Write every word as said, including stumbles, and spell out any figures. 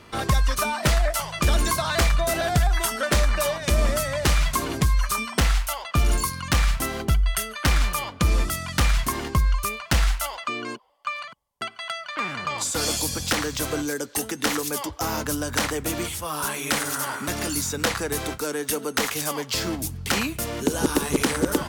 सड़कों पे चले जब लड़कों के दिलों में तू आग लगा दे बेबी फायर, नकली से नखरे तू करे जब देखे हमें झूठी लायर।